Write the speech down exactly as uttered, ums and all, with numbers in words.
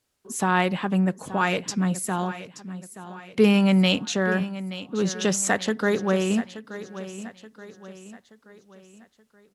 outside, having the quiet to myself, being in nature. It was just such a great way